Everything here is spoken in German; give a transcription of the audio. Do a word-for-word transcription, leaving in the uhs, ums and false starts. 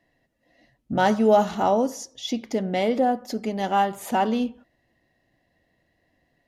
Major House schickte Melder zu General Sully